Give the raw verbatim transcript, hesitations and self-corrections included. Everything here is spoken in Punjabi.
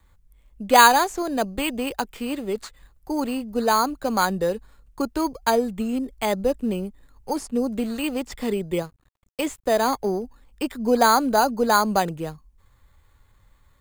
ਗਿਆਰਾਂ ਸੌ ਨੱਬੇ ਦੇ ਅਖੀਰ ਵਿੱਚ ਘੁਰੀ ਗੁਲਾਮ ਕਮਾਂਡਰ ਕੁਤੁਬ ਅਲ ਦੀਨ ਐਬਕ ਨੇ ਉਸ ਨੂੰ ਦਿੱਲੀ ਵਿੱਚ ਖ਼ਰੀਦਿਆ, ਇਸ ਤਰ੍ਹਾਂ ਉਹ ਇੱਕ ਗੁਲਾਮ ਦਾ ਗੁਲਾਮ ਬਣ ਗਿਆ।